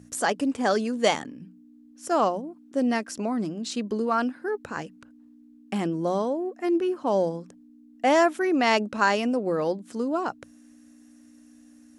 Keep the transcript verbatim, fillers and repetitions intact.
Perhaps I can tell you then." So the next morning she blew on her pipe, and lo and behold, every magpie in the world flew up.